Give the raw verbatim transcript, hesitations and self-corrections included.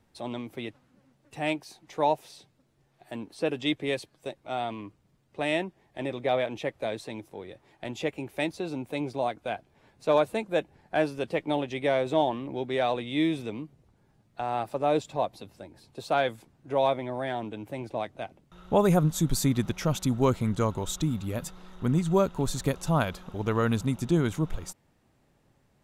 on them for your tanks, troughs, and set a G P S th um, plan, and it'll go out and check those things for you, and checking fences and things like that. So I think that as the technology goes on, we'll be able to use them uh, for those types of things, to save driving around and things like that. While they haven't superseded the trusty working dog or steed yet, when these workhorses get tired, all their owners need to do is replace them.